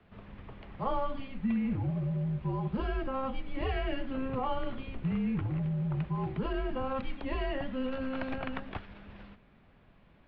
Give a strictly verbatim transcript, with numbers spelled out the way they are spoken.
Arrivé au bord de la rivière, arrivé au bord de la rivière.